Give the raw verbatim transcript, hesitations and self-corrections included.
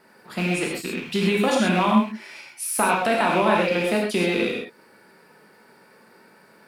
après mes études. Puis des fois, je me demande, ça a peut-être à voir avec le fait que